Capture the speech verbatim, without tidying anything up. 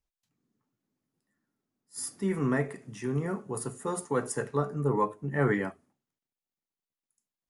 Stephen Mack, Junior was the first white settler in the Rockton area.